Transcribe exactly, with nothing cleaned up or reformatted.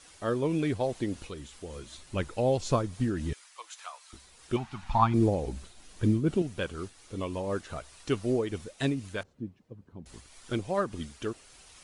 Our lonely halting place was, like all Siberian post houses, built of pine logs, and little better than a large hut, devoid of any vestige of comfort, and horribly dirty.